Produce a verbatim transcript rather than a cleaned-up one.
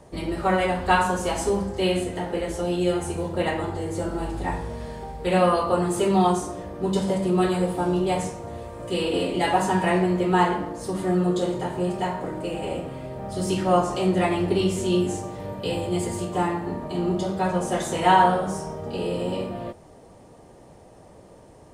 En el mejor de los casos se asuste, se tape los oídos y busque la contención nuestra. Pero conocemos muchos testimonios de familias que la pasan realmente mal, sufren mucho en estas fiestas porque sus hijos entran en crisis, eh, necesitan en muchos casos ser sedados. Eh,